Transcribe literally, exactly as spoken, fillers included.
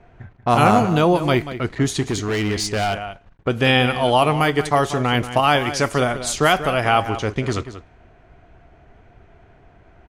Uh, I don't know what my acoustic is radiused at, but then a lot of my guitars are nine five, except for that Strat that I have, which I think is a